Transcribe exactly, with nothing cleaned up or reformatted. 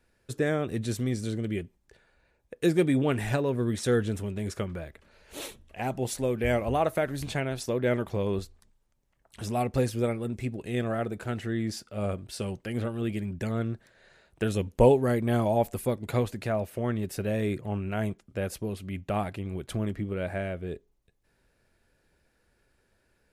down, it just means there's going to be a it's going to be one hell of a resurgence when things come back. Apple slowed down. A lot of factories in China have slowed down or closed. There's a lot of places that aren't letting people in or out of the countries, um, so things aren't really getting done. There's a boat right now off the fucking coast of California today on the ninth that's supposed to be docking with twenty people that have it.